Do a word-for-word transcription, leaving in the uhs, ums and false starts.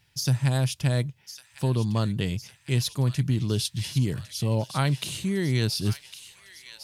It's the hashtag Photo Monday. It's going to be listed here. So I'm curious if